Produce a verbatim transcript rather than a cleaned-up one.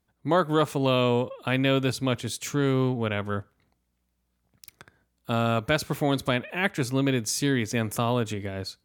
Mark Ruffalo, I know this much is true, whatever. Uh, best performance by an actress, limited series, anthology, guys.